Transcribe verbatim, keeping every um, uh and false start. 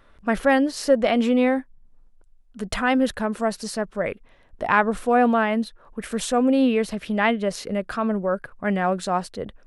"My friends," said the engineer, "the time has come for us to separate. The Aberfoyle mines, which for so many years have united us in a common work, are now exhausted.